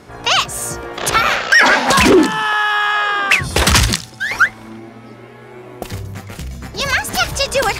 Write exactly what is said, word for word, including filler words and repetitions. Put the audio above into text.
This! You must have to do it